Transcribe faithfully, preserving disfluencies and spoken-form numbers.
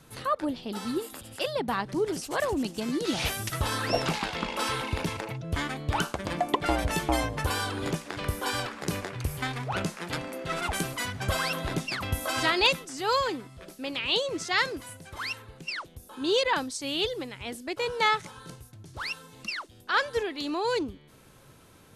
أصحابه الحلوين اللي بعتوله صورهم الجميلة. جانيت جون من عين شمس، ميرا مشيل من عزبة النخل، أندرو ريمون